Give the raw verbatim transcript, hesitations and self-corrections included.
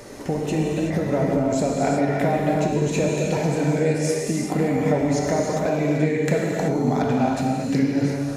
ፑቲን ሕቡራት መንግስታት ኣሜሪካ ነቲ ብሩስያ ዝተታሕዘ መሬት ዩክሬን ሓዊስካ ብቐሊሉ ዘይርከብ ክቡር ማዕድናትን እትርግፍ